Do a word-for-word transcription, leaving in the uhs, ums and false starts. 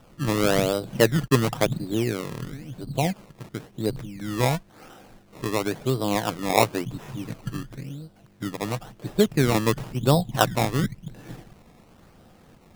Mais euh, ça a dû se démocratiser, euh, je pense, parce que s'il y a plus de dix ans, ce genre de choses, en, en général, ça a été plus, plus, plus, plus vraiment. Tu sais qu'en Occident, à Paris,